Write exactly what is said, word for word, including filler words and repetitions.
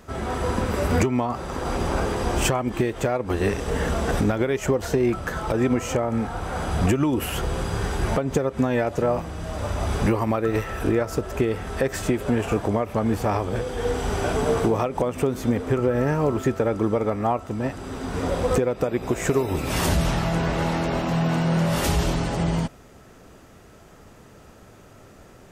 जुम्मा शाम के चार बजे नगरेश्वर से एक अज़ीमुश्शान जुलूस पंचरत्न यात्रा जो हमारे रियासत के एक्स चीफ मिनिस्टर कुमार स्वामी साहब है वो हर कॉन्स्टिट्यूंसी में फिर रहे हैं और उसी तरह गुलबर्गा नॉर्थ में तेरह तारीख को शुरू हुई।